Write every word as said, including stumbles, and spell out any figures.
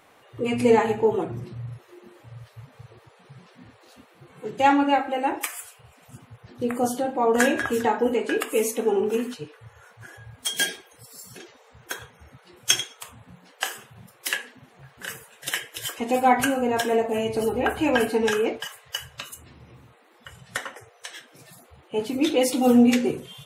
घेतलेला आहे कोमट. त्यामध्ये आपल्याला ही कस्टर्ड पावडर आहे ती टाकून त्याची पेस्ट बनवून घ्यायची. ह्याच्या गाठी वगैरे आपल्याला काही याच्यामध्ये ठेवायच्या नाहीयेत. ह्याची मी पेस्ट बनवून घेते.